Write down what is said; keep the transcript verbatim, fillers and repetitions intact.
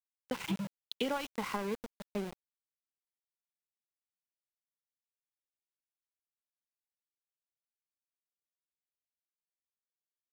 ايه رايك في الحلويات الصحيه؟